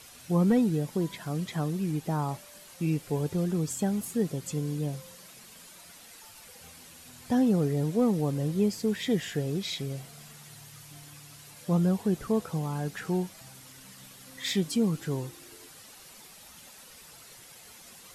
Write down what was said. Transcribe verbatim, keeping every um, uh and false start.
我们也会常常遇到与博多禄相似的经验。当有人问我们耶稣是谁时，我们会脱口而出，是救主。